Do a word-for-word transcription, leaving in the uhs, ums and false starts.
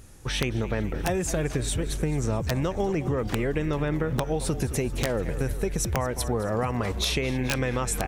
shave November. I decided to switch things up and not only grow a beard in November, but also to take care of it. The thickest parts were around my chin and my mustache.